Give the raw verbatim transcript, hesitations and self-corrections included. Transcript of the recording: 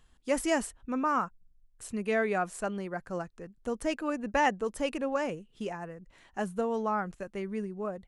Yes, yes, Mama, Snegiryov suddenly recollected. They'll take away the bed, they'll take it away, he added, as though alarmed that they really would.